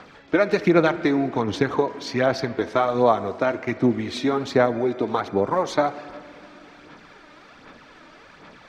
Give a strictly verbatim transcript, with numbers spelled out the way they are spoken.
Pero antes quiero darte un consejo si has empezado a notar que tu visión se ha vuelto más borrosa,